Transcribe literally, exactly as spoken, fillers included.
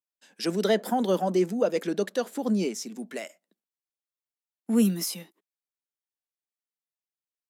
Je voudrais prendre rendez-vous avec le docteur Fournier, s'il vous plaît. Oui, monsieur.